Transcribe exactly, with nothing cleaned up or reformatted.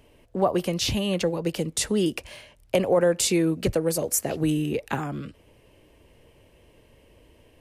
what we can change or what we can tweak in order to get the results that we um,